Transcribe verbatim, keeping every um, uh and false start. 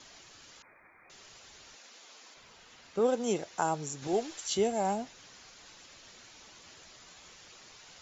турнир амс бум вчера